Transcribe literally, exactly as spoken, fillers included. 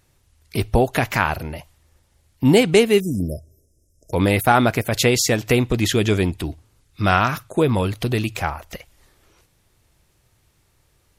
e poca carne, né beve vino, come è fama che facesse al tempo di sua gioventù, ma acque molto delicate.